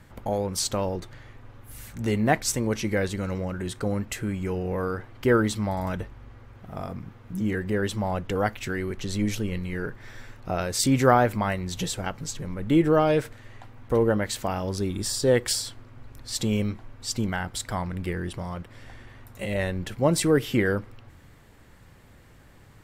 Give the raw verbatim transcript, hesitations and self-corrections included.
all installed, the next thing what you guys are going to want to do is go into your Garry's Mod, um, your Garry's Mod directory, which is usually in your uh, C drive. Mine just happens to be on my D drive. Program X Files eighty-six, Steam, Steam Apps, Common, Garry's Mod. And once you are here,